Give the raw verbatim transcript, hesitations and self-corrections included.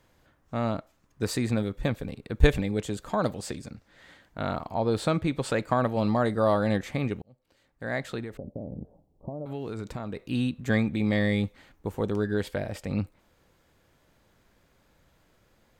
uh, the season of Epiphany, Epiphany, which is carnival season. Uh, although some people say carnival and Mardi Gras are interchangeable, they're actually different things. Carnival is a time to eat, drink, be merry before the rigorous fasting.